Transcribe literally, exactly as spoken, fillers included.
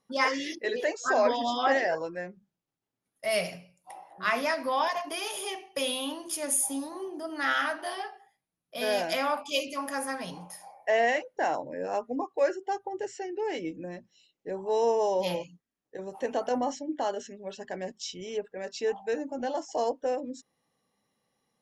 E aí, ele tem sorte agora, de ter ela, né? É. Aí agora, de repente, assim, do nada, é, é. é ok ter um casamento. É, então, alguma coisa está acontecendo aí, né? Eu vou, É. eu vou tentar dar uma assuntada, assim, conversar com a minha tia, porque a minha tia, de vez em quando, ela solta uns